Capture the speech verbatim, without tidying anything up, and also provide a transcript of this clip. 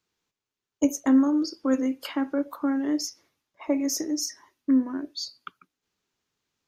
Its emblems were the Capricornus, Pegasus, and Mars.